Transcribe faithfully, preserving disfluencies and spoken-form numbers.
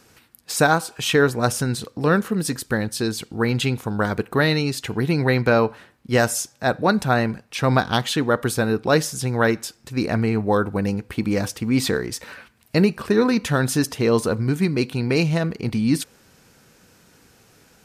Sass shares lessons learned from his experiences ranging from Rabbit Grannies to Reading Rainbow. Yes, at one time, Troma actually represented licensing rights to the Emmy Award-winning P B S T V series, and he clearly turns his tales of movie-making mayhem into useful